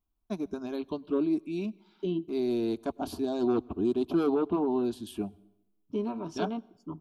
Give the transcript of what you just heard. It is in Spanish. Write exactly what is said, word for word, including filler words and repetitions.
hay que tener el control y, y sí. eh, capacidad de voto, derecho de voto o de decisión. Tienes razón en eso.